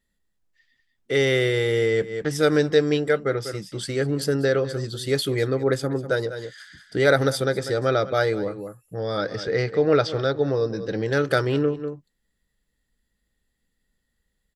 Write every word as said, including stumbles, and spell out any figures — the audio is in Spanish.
eh, precisamente en Minca, pero si tú sigues un sendero, o sea, si tú sigues subiendo por esa montaña, tú llegarás a una zona que se llama La Paigua. Joa, Es, es como la zona como donde termina el camino